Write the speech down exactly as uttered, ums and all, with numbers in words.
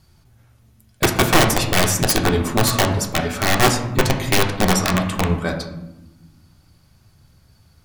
Es befindet sich meistens über dem Fußraum des Beifahrers, integriert in das Armaturenbrett.